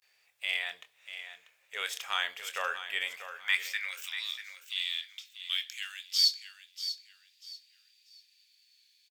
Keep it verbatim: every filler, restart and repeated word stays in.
and and it was time to start getting mixed in with love. And my parents